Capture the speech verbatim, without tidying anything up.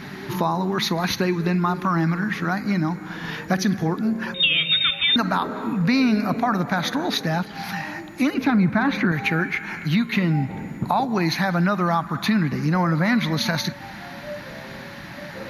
follower, so I stay within my parameters, right? You know, that's important. About being a part of the pastoral staff, anytime you pastor a church, you can always have another opportunity. You know, an evangelist has to